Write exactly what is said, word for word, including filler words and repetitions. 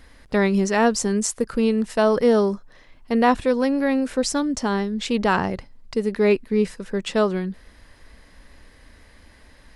During his absence, the queen fell ill, and after lingering for some time, she died, to the great grief of her children.